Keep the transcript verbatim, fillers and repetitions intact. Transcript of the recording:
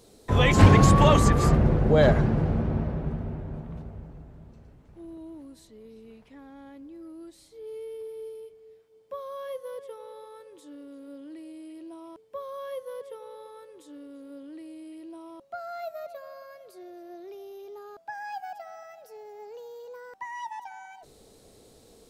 Laced with explosives. Where? Oh, say, can you see by the dawn's early light, by the dawn's early light, by the dawn's early light, by the dawn's early light, by the dawn's